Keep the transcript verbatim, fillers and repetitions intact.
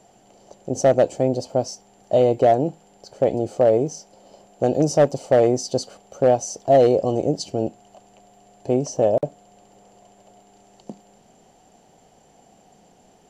Inside that string, just press A again to create a new phrase. Then inside the phrase, just press A on the instrument piece here.